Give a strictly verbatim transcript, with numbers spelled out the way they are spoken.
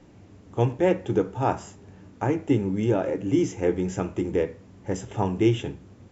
compared to the past I think we are at least having something that has a foundation